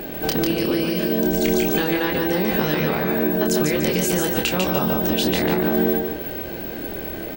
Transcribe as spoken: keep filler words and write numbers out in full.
to immediately know you're not even there? Oh, there you are. That's weird. I guess they like patrol. Oh, there's an arrow.